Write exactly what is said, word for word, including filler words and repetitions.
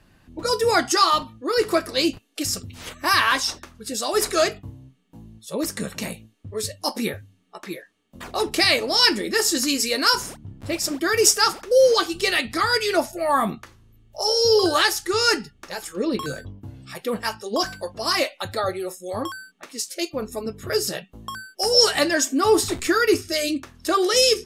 We'll go do our job really quickly, get some cash, which is always good. It's always good, okay. Where's it? Up here, up here. Okay, laundry, this is easy enough. Take some dirty stuff. Oh, I can get a guard uniform. Oh, that's good. That's really good. I don't have to look or buy a guard uniform. I just take one from the prison. Oh, and there's no security thing to leave